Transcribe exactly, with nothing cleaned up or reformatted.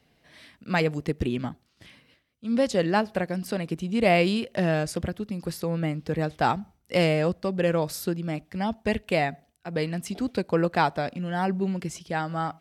mai avute prima. Invece l'altra canzone che ti direi, eh, soprattutto in questo momento in realtà, è Ottobre Rosso di Mecna, perché, vabbè, innanzitutto è collocata in un album che si chiama